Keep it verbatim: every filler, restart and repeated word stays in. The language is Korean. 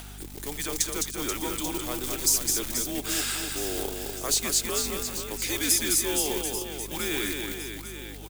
경기장 제작진도 열광적으로 반응을 했습니다. 그리고 뭐 아시겠지만 케이비에스에서 올해